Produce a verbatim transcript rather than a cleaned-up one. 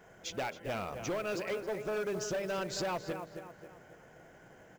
dot com. Join us April third in Saint Anne, South.